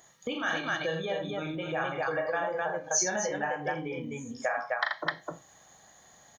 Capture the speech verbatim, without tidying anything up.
Rimane tuttavia vivo il legame con la grande tradizione dell'arte ellenistica.